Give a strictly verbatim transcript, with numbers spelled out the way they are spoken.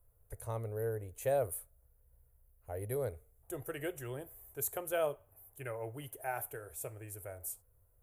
the common rarity. Chev, how you doing? Doing pretty good, Julian. This comes out, you know, a week after some of these events.